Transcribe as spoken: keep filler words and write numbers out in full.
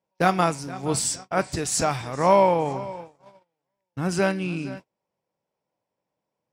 دم از وسعت صحرا نزنید.